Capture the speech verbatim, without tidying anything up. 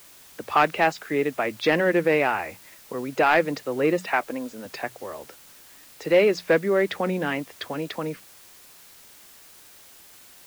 the podcast created by Generative A I, where we dive into the latest happenings in the tech world. Today is February twenty-ninth, twenty twenty-four.